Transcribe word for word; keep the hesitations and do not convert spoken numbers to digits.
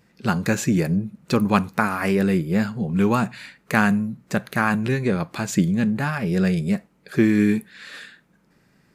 หลังเกษียณจนวันตายอะไรอย่างเงี้ยผมหรือว่าการจัดการเรื่องเกี่ยวกับภาษีเงินได้อะไรอย่างเงี้ยคือ